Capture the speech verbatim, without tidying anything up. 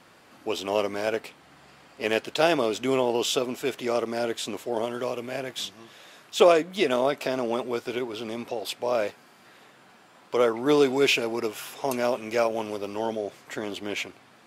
was an automatic. And at the time I was doing all those seven fifty automatics and the four hundred automatics. Mm-hmm. So I, you know, I kind of went with it. It was an impulse buy. But I really wish I would have hung out and got one with a normal transmission.